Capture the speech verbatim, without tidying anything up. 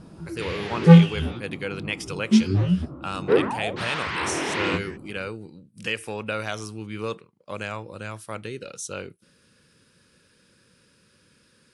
I think what we want here, we're prepared to go to the next election um, and campaign on this. So, you know, therefore, no houses will be built on our on our front either. So.